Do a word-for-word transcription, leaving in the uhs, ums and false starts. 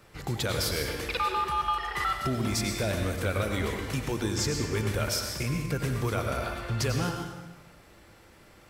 Escucharse. Publicita en nuestra radio y potencia tus ventas en esta temporada. Llama